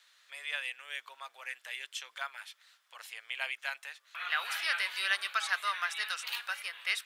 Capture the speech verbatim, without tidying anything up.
media de nueve coma cuarenta y ocho camas por cien mil habitantes. La U C I atendió el año pasado a más de dos mil pacientes